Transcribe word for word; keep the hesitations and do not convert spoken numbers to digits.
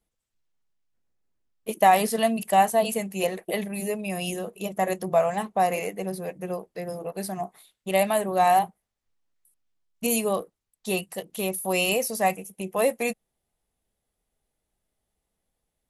Estaba yo sola en mi casa y sentí el, el ruido en mi oído y hasta retumbaron las paredes de lo, su- de lo, de lo duro que sonó. Y era de madrugada y digo, ¿qué, qué fue eso? O sea, ¿qué tipo de espíritu?